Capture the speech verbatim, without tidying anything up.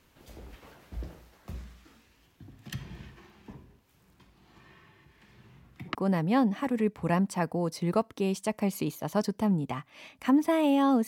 읽고 나면 하루를 보람차고 즐겁게 시작할 수 있어서 좋답니다. 감사해요.